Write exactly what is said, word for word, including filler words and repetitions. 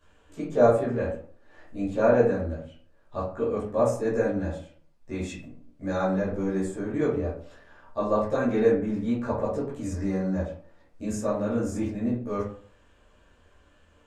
Ki kafirler, inkar edenler, hakkı örtbas edenler, değişik mealler böyle söylüyor ya, Allah'tan gelen bilgiyi kapatıp gizleyenler, insanların zihnini ört